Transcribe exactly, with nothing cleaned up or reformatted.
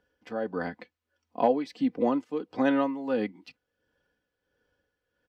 Tribrac. Always keep one foot planted on the leg.